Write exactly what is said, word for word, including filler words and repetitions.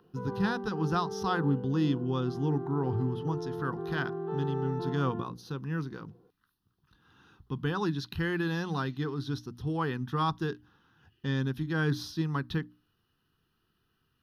The cat that was outside, we believe, was a little girl who was once a feral cat many moons ago, about seven years ago. But Bailey just carried it in like it was just a toy and dropped it. And if you guys seen my tick